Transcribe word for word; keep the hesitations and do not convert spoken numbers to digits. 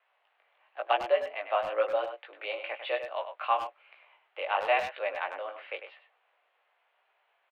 Abandoned and vulnerable to being captured or caught, they are left to an unknown fate.